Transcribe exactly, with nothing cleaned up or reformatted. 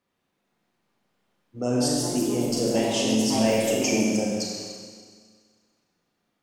Most of the interventions made for treatment